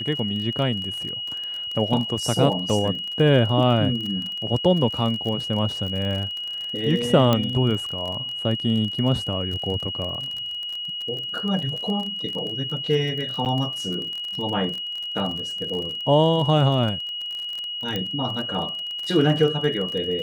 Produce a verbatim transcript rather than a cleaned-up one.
結構短いんですよ。でもほんとサカッと終わって、はい。もうほとんど観光してましたね。ゆきさんどうですか？最近行きました？旅行とか。僕は旅行っていうか、お出かけで浜松、この前行ったんですけど、ああ、はいはい。はい。まあなんか、一応うなぎを食べる予定で